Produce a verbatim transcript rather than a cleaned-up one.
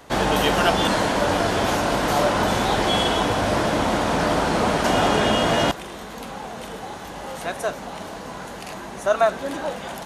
जे पण आपलं sir sir ma'am